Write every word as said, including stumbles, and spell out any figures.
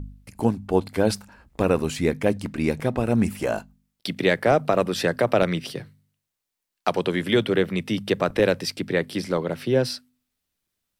Podcast Παραδοσιακά Κυπριακά Παραμύθια. Κυπριακά Παραδοσιακά Παραμύθια. Από το βιβλίο του ερευνητή και πατέρα της Κυπριακής Λαογραφίας,